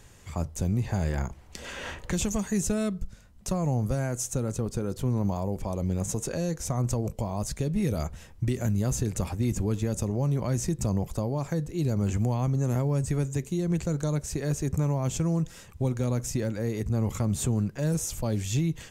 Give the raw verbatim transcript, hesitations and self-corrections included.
حتى النهاية. كشف حساب تارون فات ثلاثة وثلاثين المعروف على منصة إكس عن توقعات كبيرة بأن يصل تحديث واجهة الون يو آي ستة نقطة واحد إلى مجموعة من الهواتف الذكية مثل الجالاكسي اس اثنين وعشرين والجالاكسي ال اي اثنين وخمسين اس خمسة جي